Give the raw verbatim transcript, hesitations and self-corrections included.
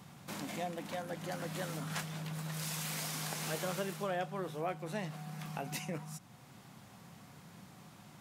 Aquí anda, aquí anda, aquí anda, aquí anda. Ahí te va a salir por allá por los sobacos, eh. Al tiro.